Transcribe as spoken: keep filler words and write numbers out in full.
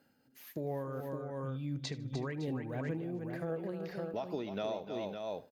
for, for you to bring in revenue currently? Luckily, no. Luckily, no.